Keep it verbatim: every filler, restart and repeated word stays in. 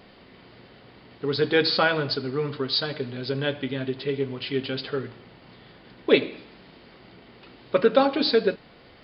There was a dead silence in the room for a second as Annette began to take in what she had just heard. Wait, but the doctor said that